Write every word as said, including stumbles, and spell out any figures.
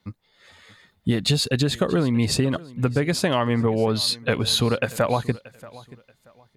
Yeah, it just it just got really messy, and the biggest thing I remember was it was sort of it felt like a